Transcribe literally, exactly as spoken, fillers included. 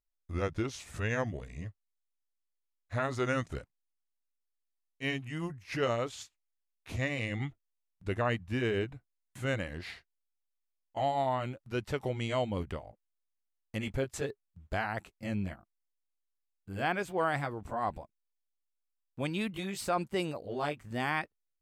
that this family has an infant, and you just came, the guy did finish on the Tickle Me Elmo doll, and he puts it back in there. That is where I have a problem. When you do something like that,